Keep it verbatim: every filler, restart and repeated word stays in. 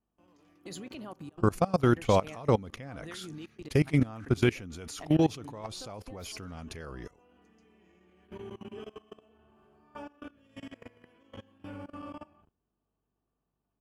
Her father taught auto mechanics, taking on positions at schools across southwestern Ontario.